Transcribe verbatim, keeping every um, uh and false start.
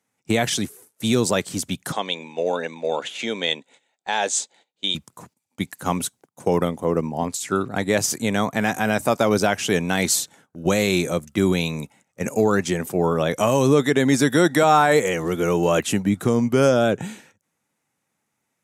he actually feels like he's becoming more and more human as he becomes quote unquote a monster, I guess, you know, and I, and I thought that was actually a nice way of doing an origin for like, oh, look at him, he's a good guy, and we're gonna watch him become bad.